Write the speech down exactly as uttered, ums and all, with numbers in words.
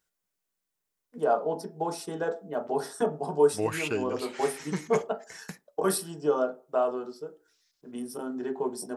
Ya o tip boş şeyler ya boş boş, boş değil bu arada boş videolar boş videolar daha doğrusu bir insanın direkt hobisine